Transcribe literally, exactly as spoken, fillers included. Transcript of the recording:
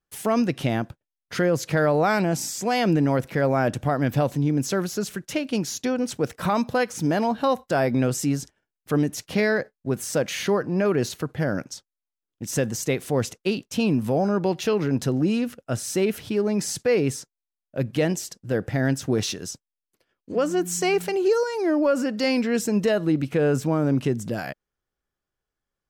From the camp, Trails Carolina slammed the North Carolina Department of Health and Human Services for taking students with complex mental health diagnoses from its care with such short notice for parents. It said the state forced eighteen vulnerable children to leave a safe healing space against their parents' wishes. Was it safe and healing, or was it dangerous and deadly because one of them kids died?